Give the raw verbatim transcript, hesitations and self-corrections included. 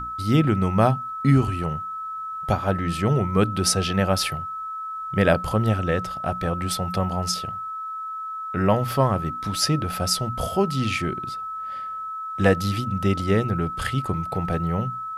Yé le nomma Hurion, par allusion au mode de sa génération. Mais la première lettre a perdu son timbre ancien. L'enfant avait poussé de façon prodigieuse. La divine délienne le prit comme compagnon